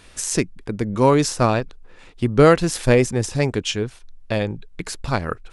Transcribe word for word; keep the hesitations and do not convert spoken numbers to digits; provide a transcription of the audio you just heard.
Sick at the gory sight, he buried his face in his handkerchief and expired.